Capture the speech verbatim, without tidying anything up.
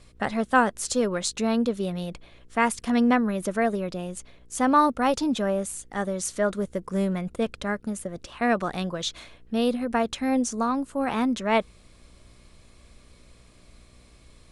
But her thoughts, too, were straying to Viamede, fast-coming memories of earlier days, some all bright and joyous, others filled with the gloom and thick darkness of a terrible anguish, made her by turns long for and dread